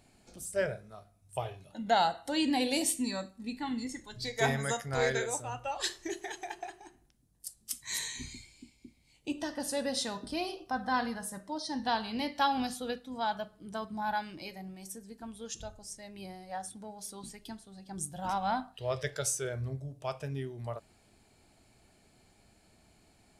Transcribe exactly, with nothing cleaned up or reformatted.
последен, да, валјда. Да, тој најлесниот, викам, ние си почекаме за тој да го фата. И така све беше окей, па дали да се почне, дали не, таму ме советуваа да, да одмарам еден месец, викам зошто ако све ми е, јас убаво се осеќам, се осеќам здрава. Тоа дека се многу упатени у маратон.